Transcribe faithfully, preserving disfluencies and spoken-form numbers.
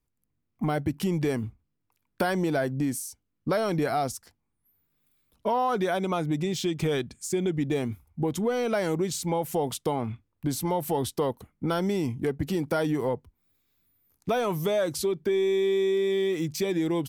my pikin dem, time me like this? Lion dey ask. All the animals begin shake head, say no be them. But when lion reach small fox turn, the small fox talk, na me, your pikin tie you up. Lion vex so tey e tear the rope